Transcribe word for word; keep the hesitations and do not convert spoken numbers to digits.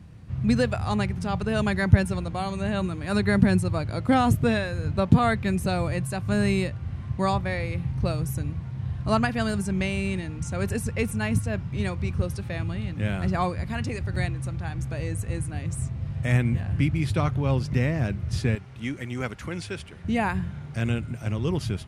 we live on like the top of the hill. My grandparents live on the bottom of the hill, and then my other grandparents live like across the the park. And so it's definitely, we're all very close. And a lot of my family lives in Maine, and so it's it's it's nice to, you know, be close to family. And yeah. I, I kind of take it for granted sometimes, but it is is nice. And yeah. B B Stockwell's dad said you, and you have a twin sister. Yeah. And a and a little sister.